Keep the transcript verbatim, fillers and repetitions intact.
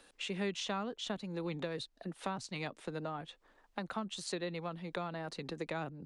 She heard Charlotte shutting the windows and fastening up for the night, unconscious at anyone who'd gone out into the garden.